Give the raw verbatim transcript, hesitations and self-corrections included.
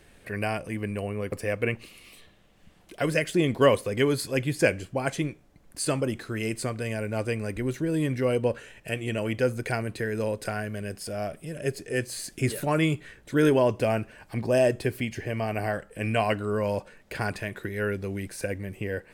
or not even knowing like what's happening. I was actually engrossed. Like it was, like you said, just watching somebody create something out of nothing. Like it was really enjoyable. And you know, he does the commentary the whole time, and it's uh, you know, it's it's he's yeah. funny. It's really well done. I'm glad to feature him on our inaugural Content Creator of the Week segment here.